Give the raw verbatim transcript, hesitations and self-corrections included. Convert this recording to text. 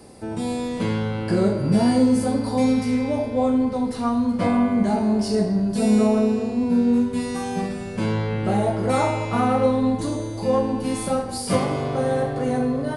เกิดในสังคมที่วกวนต้องทำตนดังเช่นถนนแบกรับอารมณ์ทุกคนที่สับสนแปรเปลี่ยน